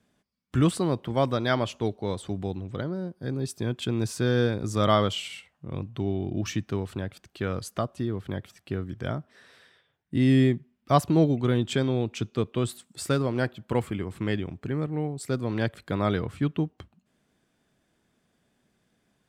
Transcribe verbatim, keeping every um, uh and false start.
Плюса на това да нямаш толкова свободно време е наистина, че не се заравяш до ушите в някакви такива статии, в някакви такива видеа. И аз много ограничено чета, т.е. следвам някакви профили в Medium, примерно, следвам някакви канали в YouTube.